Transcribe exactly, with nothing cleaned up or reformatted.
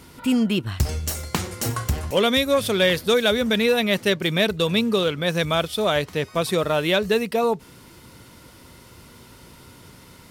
Latin Divas. Hola amigos, les doy la bienvenida en este primer domingo del mes de marzo a este espacio radial dedicado